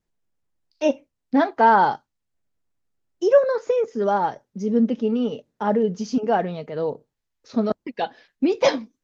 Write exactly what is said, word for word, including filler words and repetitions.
え、なんか、色のセンスは自分的にある自信があるんやけど、その、なんか、見た